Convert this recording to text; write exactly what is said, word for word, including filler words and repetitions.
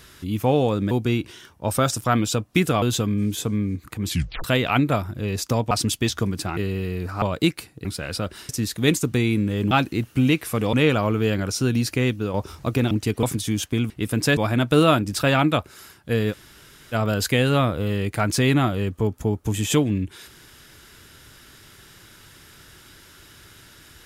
i foråret med O B, og først og fremmest så bidraget som, som kan man sige, tre andre øh, stopper som spidskompetence øh, har ikke. Altså venstreben, øh, et blik for de originale afleveringer, der sidder lige i skabet, og, og generelt de offensivt spil. Et fantastisk, hvor han er bedre end de tre andre. Øh, der har været skader, øh, karantæner øh, på, på positionen.